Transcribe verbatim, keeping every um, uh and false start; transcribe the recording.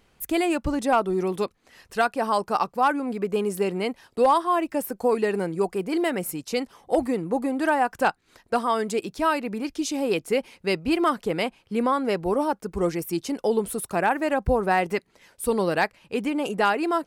İskele yapılacağı duyuruldu. Trakya halkı akvaryum gibi denizlerinin, doğa harikası koylarının yok edilmemesi için o gün bugündür ayakta. Daha önce iki ayrı bilirkişi heyeti ve bir mahkeme liman ve boru hattı projesi için olumsuz karar ve rapor verdi. Son olarak Edirne İdari Mahkemesi